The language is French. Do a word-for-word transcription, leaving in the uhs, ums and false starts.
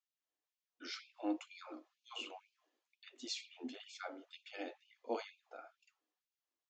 Juan Triano Osorio est issu d'une vieille famille des Pyrénées orientales.